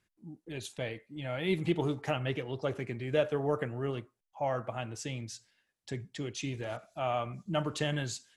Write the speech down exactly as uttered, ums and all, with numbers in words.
is fake. You know, and even people who kind of make it look like they can do that, they're working really hard behind the scenes to to achieve that. Um, number ten is